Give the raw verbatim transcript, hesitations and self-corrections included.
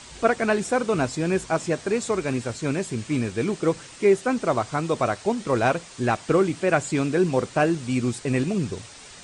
para canalizar donaciones hacia tres organizaciones sin fines de lucro que están trabajando para controlar la proliferación del mortal virus en el mundo.